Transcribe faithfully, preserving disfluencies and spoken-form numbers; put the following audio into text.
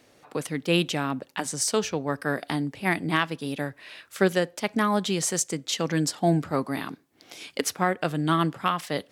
with her day job as a social worker and parent navigator for the Technology Assisted Children's Home Program. It's part of a nonprofit